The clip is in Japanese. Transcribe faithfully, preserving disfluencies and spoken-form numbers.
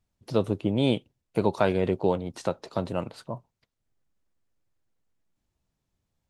ってた時に、結構海外旅行に行ってたって感じなんですか？